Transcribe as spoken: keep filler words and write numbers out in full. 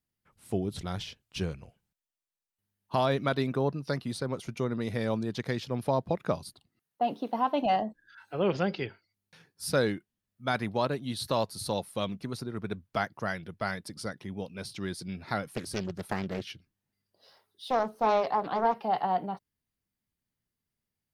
forward slash journal. Hi, Maddie and Gordon. Thank you so much for joining me here on the Education on Fire podcast. Thank you for having us. Hello, thank you. So, Maddie, why don't you start us off? Um, give us a little bit of background about exactly what Nesta is and how it fits in with the foundation. Sure. So um, I work at uh, Nesta